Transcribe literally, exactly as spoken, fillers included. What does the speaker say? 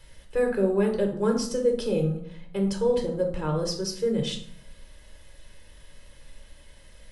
Ferko went at once to the king and told him the palace was finished.